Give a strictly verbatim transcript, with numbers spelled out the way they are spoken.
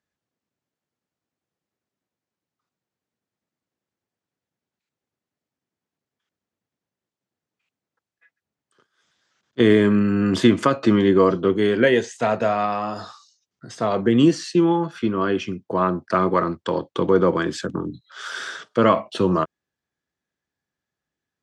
Ehm, sì, infatti mi ricordo che lei è stata stava benissimo fino ai cinquanta quarantotto, poi dopo ha iniziato però insomma